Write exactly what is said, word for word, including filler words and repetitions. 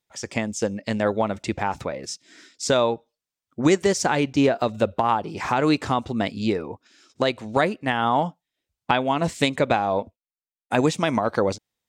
intoxicants, and, and they're one of two pathways. So with this idea of the body, how do we complement you? Like right now, I want to think about, I wish my marker wasn't